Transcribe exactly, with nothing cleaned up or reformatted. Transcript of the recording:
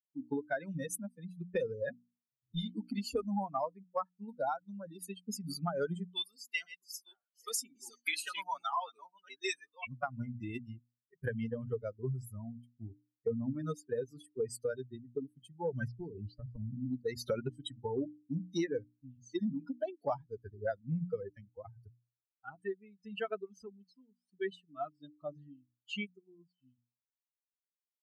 colocaria o Messi na frente do Pelé e o Cristiano Ronaldo em quarto lugar numa lista, tipo assim, dos maiores de todos os tempos. Tipo assim, o Cristiano Ronaldo, beleza, o tamanho dele, pra mim ele é um jogadorzão, tipo, eu não menosprezo, tipo, a história dele pelo futebol, mas, pô, a gente tá falando da história do futebol inteira. Ele nunca tá em quarta, tá ligado? Nunca vai estar em quarta. Ah, teve, tem jogadores que são muito subestimados, né, por causa de títulos, de